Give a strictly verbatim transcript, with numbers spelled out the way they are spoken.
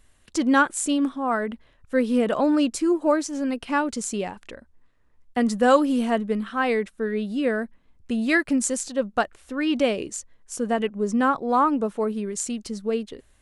It did not seem hard, for he had only two horses and a cow to see after. And though he had been hired for a year, the year consisted of but three days, so that it was not long before he received his wages.